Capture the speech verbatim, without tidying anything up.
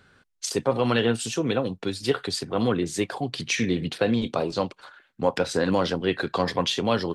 C'est pas vraiment les réseaux sociaux, mais là, on peut se dire que c'est vraiment les écrans qui tuent les vies de famille. Par exemple, moi, personnellement, j'aimerais que quand je rentre chez moi, je